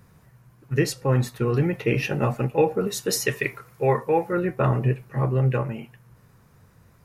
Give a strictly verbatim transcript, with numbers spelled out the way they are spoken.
This points to a limitation of an overly specific or overly bounded problem domain.